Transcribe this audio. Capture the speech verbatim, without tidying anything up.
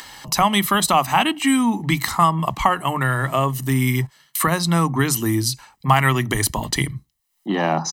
Tell me, first off, how did you become a part owner of the Fresno Grizzlies minor league baseball team? Yeah,